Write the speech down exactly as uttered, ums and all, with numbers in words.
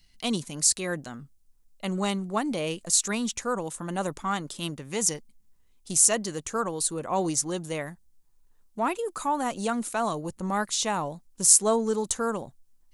Anything scared them. And when, one day, a strange turtle from another pond came to visit, he said to the turtles who had always lived there, "Why do you call that young fellow with the marked shell the Slow Little Turtle?